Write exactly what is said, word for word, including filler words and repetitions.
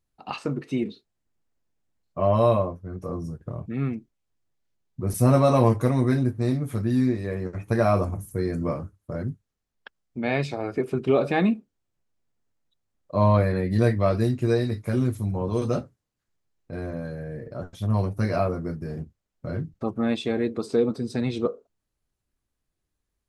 احسن بكتير. اه فهمت قصدك اه. امم. بس انا بقى لو هقارن ما بين الاتنين فدي يعني محتاجة قعدة حرفيا بقى فاهم. ماشي، هتقفل دلوقتي يعني؟ اه يعني اجي لك بعدين كده ايه نتكلم في الموضوع ده. آه عشان هو محتاج قعدة بجد يعني فاهم. طب ماشي، يا ريت، بس ايه ما تنسانيش بقى.